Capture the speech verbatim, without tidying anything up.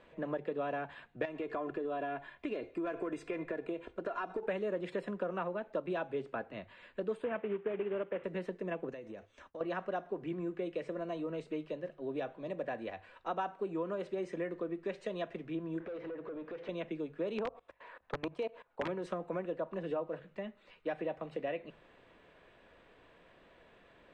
Number के द्वारा, bank account के द्वारा, ठीक है, क्यूआर कोड स्कैन करके, मतलब आपको पहले रजिस्ट्रेशन करना होगा तभी आप भेज पाते हैं। तो दोस्तों यहाँ पे यूपीआई के द्वारा पैसे भेज सकते हैं, मैंने आपको बता दिया। और यहाँ पर आपको भीम यूपीआई कैसे बनाना योनो एसबीआई के अंदर, वो भी आपको मैंने बता दिया है। अब आपको योनो एसबीआई से रिलेटेड कोई भी क्वेश्चन या फिर भीम यूपीआई से रिलेटेड कोई भी क्वेश्चन या फिर कोई क्वेरी हो तो नीचे कमेंट कमेंट करके अपने सुझाव कर सकते हैं, या फिर आप हमसे डायरेक्ट